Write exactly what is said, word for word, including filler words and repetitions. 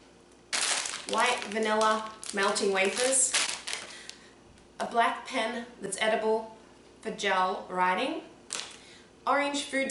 white vanilla melting wafers, a black pen that's edible for gel writing, orange food